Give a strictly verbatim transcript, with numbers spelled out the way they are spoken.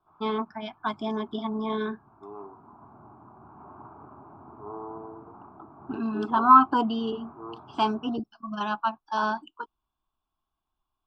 Ya, kayak latihan-latihannya. Hmm. Hmm. Mhm, sama waktu di SMP juga beberapa, eee, ikut